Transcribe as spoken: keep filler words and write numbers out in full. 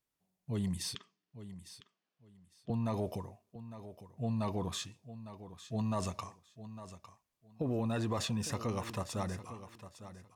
を意味する。を意味する。女心、女心、女殺し、女殺し、女坂、女坂。ほぼ同じ場所に坂が二つあれば、